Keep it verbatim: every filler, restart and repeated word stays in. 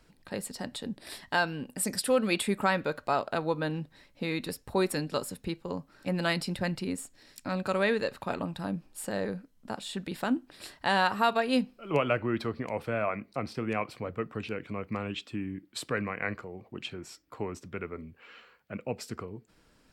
close attention. Um, it's an extraordinary true crime book about a woman who just poisoned lots of people in the nineteen twenties and got away with it for quite a long time. So that should be fun. Uh, how about you? Well, like we were talking off air, I'm, I'm still in the Alps for my book project, and I've managed to sprain my ankle, which has caused a bit of an, an obstacle.